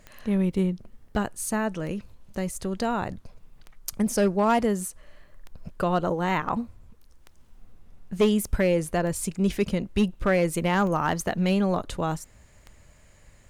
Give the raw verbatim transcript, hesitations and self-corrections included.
Yeah, we did. But sadly, they still died. And so why does God allow these prayers that are significant, big prayers in our lives that mean a lot to us,